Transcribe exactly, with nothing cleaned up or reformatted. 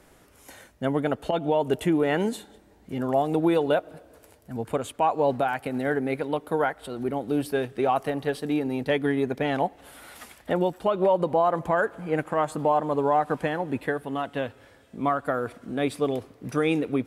Then we're going to plug weld the two ends in along the wheel lip, and we'll put a spot weld back in there to make it look correct so that we don't lose the, the authenticity and the integrity of the panel. And we'll plug weld the bottom part in across the bottom of the rocker panel. Be careful not to mark our nice little drain that we